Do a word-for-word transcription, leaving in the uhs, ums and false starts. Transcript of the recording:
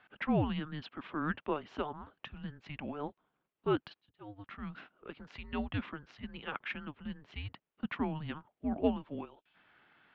Petroleum is preferred by some to linseed oil, but to tell the truth, I can see no difference in the action of linseed, petroleum, or olive oil.